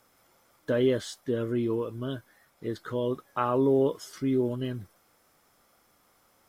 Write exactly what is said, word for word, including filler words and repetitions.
Diastereomer is called allothreonine.